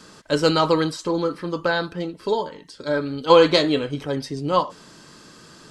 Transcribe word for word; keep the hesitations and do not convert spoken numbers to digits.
as another instalment from the band Pink Floyd. Um, oh, again, you know, he claims he's not.